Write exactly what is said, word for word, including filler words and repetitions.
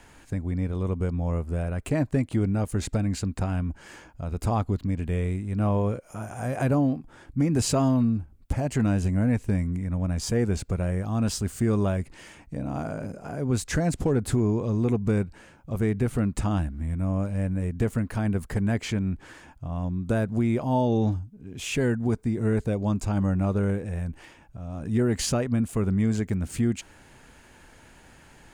I think we need a little bit more of that. I can't thank you enough for spending some time uh, to talk with me today. You know, I, I don't mean to sound patronizing or anything, you know, when I say this, but I honestly feel like, you know, I, I was transported to a little bit of a different time, you know, and a different kind of connection um, that we all shared with the earth at one time or another, and uh, your excitement for the music in the future.